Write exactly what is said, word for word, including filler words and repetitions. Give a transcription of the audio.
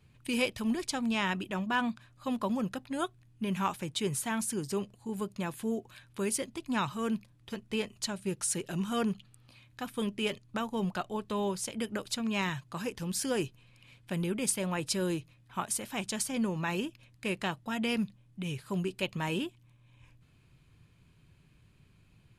Vì hệ thống nước trong nhà bị đóng băng, không có nguồn cấp nước, nên họ phải chuyển sang sử dụng khu vực nhà phụ với diện tích nhỏ hơn, thuận tiện cho việc sưởi ấm hơn. Các phương tiện, bao gồm cả ô tô, sẽ được đậu trong nhà có hệ thống sưởi. Và nếu để xe ngoài trời, họ sẽ phải cho xe nổ máy, kể cả qua đêm, để không bị kẹt máy.